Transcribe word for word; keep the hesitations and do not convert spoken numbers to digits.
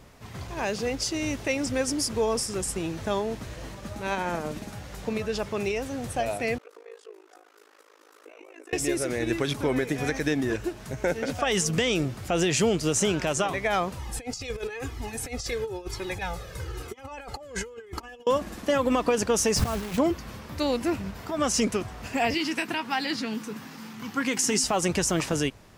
Ah, a gente tem os mesmos gostos, assim, então na comida japonesa a gente sai ah. sempre comer junto. Academia também, depois de comer também, tem que fazer é. academia. A gente faz bem fazer juntos, assim, casal? É legal, incentiva, né? Um incentiva o outro, é legal. E agora com o Júnior e com a Elô, tem alguma coisa que vocês fazem junto? Tudo. Como assim tudo? A gente até trabalha junto. E por que que vocês fazem questão de fazer isso?